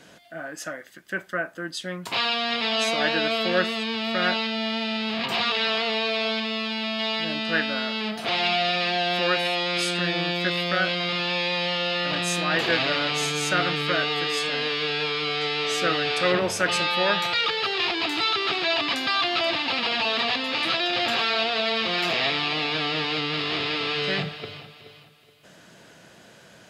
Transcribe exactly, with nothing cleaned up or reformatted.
uh, sorry, fifth fret, third string, slide to the fourth fret, then play the fourth string, fifth fret, and then slide to the seventh fret, fifth string. So in total, section four. Okay.